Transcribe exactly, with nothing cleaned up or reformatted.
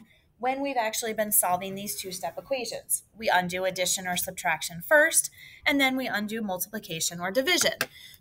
when we've actually been solving these two-step equations. We undo addition or subtraction first, and then we undo multiplication or division.